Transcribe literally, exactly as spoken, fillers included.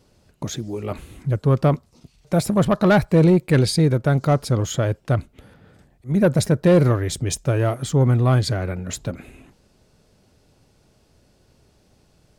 sivuilla. Ja tuota, tästä voisi vaikka lähteä liikkeelle siitä tämän katselussa, että mitä tästä terrorismista ja Suomen lainsäädännöstä